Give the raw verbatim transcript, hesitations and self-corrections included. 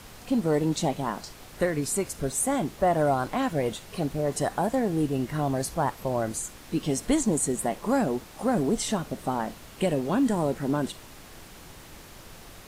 Converting checkout, thirty-six percent better on average compared to other leading commerce platforms. Because businesses that grow, grow with Shopify. Get a one dollar per month